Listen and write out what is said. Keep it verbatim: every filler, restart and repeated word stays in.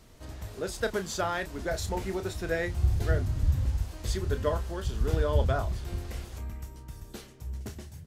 Let's step inside. We've got Smokey with us today. We're going to see what the Dark Horse is really all about.